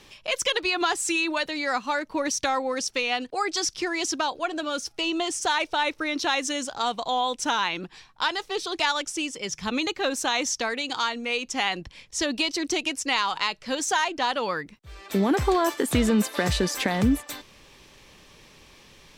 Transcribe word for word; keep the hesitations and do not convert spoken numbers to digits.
It's going to be a must-see whether you're a hardcore Star Wars fan or just curious about one of the most famous sci-fi franchises of all time. Unofficial Galaxies is coming to Kosai starting on May tenth, so get your tickets now at kosai dot org. Want to pull off the season's freshest trends?